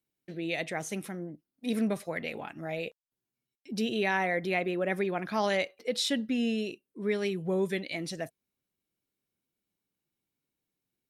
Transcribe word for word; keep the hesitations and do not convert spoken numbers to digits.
should be addressing from even before day one, right? D E I or D I B, whatever you want to call it, it should be really woven into the